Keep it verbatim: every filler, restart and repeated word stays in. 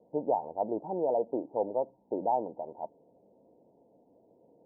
ทุกอย่างนะครับหรือถ้ามีอะไรติชมก็ติได้เหมือนกันครับ